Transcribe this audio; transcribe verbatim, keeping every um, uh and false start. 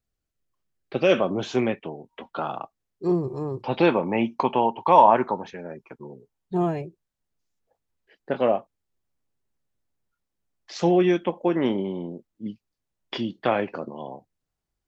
例えば娘ととか、うんうん。例えば姪っ子ととかはあるかもしれないけど、はい。だから、そういうとこに行きたいかな。